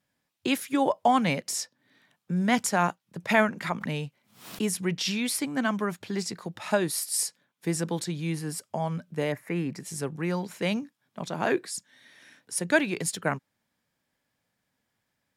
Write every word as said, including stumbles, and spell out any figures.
If you're on it, Meta, the parent company, is reducing the number of political posts visible to users on their feed. This is a real thing, not a hoax. So go to your Instagram.